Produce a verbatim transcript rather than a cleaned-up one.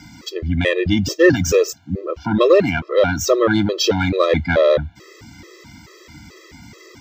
Humanity did exist for millennia. Uh, some are even showing like uh,